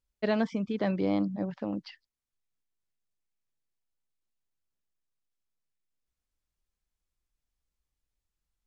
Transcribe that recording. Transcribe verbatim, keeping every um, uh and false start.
Verano sin ti también, me gusta mucho.